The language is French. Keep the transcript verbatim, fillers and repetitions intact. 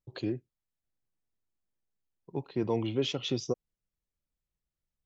Ok, ok, donc je vais chercher ça.